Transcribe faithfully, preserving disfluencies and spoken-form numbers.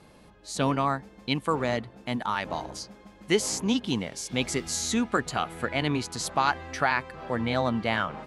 sonar, infrared, and eyeballs. This sneakiness makes it super tough for enemies to spot, track, or nail them down.